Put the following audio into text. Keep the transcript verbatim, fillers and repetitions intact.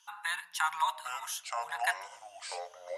Per Charlotte Russe, una, cat-